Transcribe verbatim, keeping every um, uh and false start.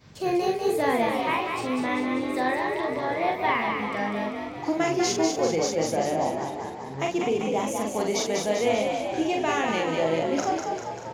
که نمیذاره هرچی من میذارم دوباره برمیداره. کمکش کن خودش بذاره مامان. اگه بری دست خودش بذاره دیگه بر نمیداره. میخواد